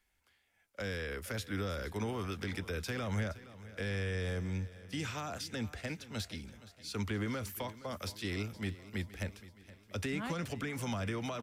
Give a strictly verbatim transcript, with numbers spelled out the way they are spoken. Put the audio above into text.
øh, fastlytter af Gonova ved, hvilket der taler om her. Øh, de har sådan en pantmaskine, som bliver ved med at fuck mig og stjæle mit, mit pant. Og det er ikke Nej. kun et problem for mig, det er åbenbart